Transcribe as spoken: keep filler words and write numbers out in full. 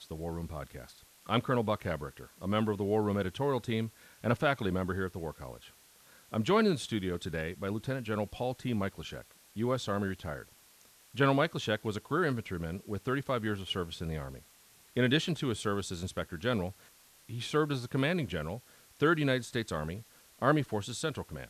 It's the War Room Podcast. I'm Colonel Buck Habrechter, a member of the War Room editorial team and a faculty member here at the War College. I'm joined in the studio today by Lieutenant General Paul T. Michaelshek, U S Army retired. General Michaelshek was a career infantryman with thirty-five years of service in the Army. In addition to his service as Inspector General, he served as the Commanding General, third United States Army, Army Forces Central Command.